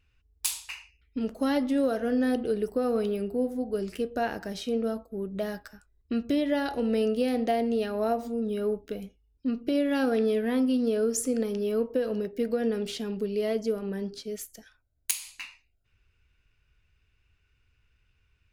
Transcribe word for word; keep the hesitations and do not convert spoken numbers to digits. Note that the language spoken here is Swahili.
Mkwaju wa Ronald ulikuwa wenye nguvu, goalkeeper akashindwa kuudaka. Mpira umeingia ndani ya wavu nyeupe. Mpira wenye rangi nyeusi na nyeupe umepigwa na mshambuliaji wa Manchester.